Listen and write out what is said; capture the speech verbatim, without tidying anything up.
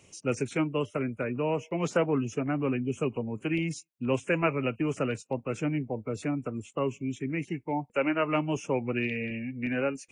la sección doscientos treinta y dos, cómo está evolucionando la industria automotriz, los temas relativos a la exportación e importación entre los Estados Unidos y México. También hablamos sobre minerales